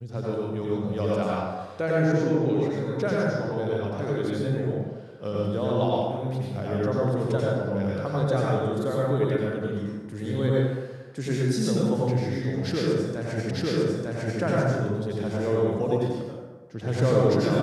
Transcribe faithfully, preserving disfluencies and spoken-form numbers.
因为它就有可能要加。但是说如果是战术装备的话，它有一些那种呃比较老的品牌，也专门做战术装备的，他们的价格就虽然贵，但是不低，就是因为就是技能风只是一种设计，但是设计，但是战术的东西它是要有 quality 的，就是它是要有质量的。